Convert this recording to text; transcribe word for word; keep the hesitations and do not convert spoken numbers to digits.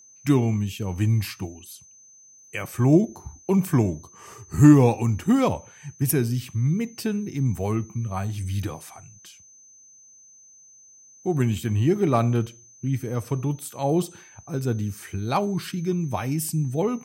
stürmischer Windstoß. Er flog und flog, höher und höher, bis er sich mitten im Wolkenreich wiederfand. »Wo bin ich denn hier gelandet?« rief er verdutzt aus, als er die flauschigen weißen Wolken